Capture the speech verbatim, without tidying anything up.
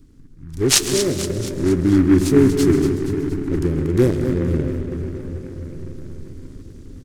This prayer will be referred to again and again.